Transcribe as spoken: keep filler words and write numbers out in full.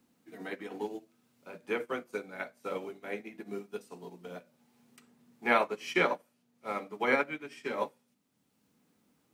There may be a little uh, difference in that, so we may need to move this a little bit. Now the shelf, um, the way I do the shelf